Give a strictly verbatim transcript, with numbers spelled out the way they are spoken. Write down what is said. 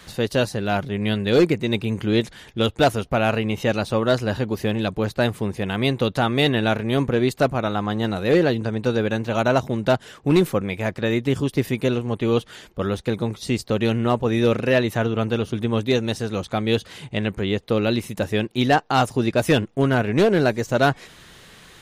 fechas en la reunión de hoy, que tiene que incluir los plazos para reiniciar las obras, la ejecución y la puesta en funcionamiento. También en la reunión prevista para la mañana de hoy, el Ayuntamiento deberá entregar a la Junta un informe que acredite y justifique los motivos por los que el consistorio no ha podido realizar durante los últimos diez meses los cambios en el proyecto, la licitación y la adjudicación. Una reunión en la que estará